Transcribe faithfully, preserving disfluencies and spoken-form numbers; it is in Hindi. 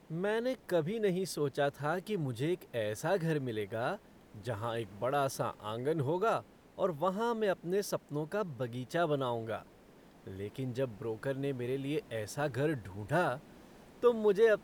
मैंने कभी नहीं सोचा था कि मुझे एक ऐसा घर मिलेगा जहाँ एक बड़ा सा आँगन होगा और वहाँ मैं अपने सपनों का बगीचा बनाऊंगा, लेकिन जब ब्रोकर ने मेरे लिए ऐसा घर ढूंढा तो मुझे अब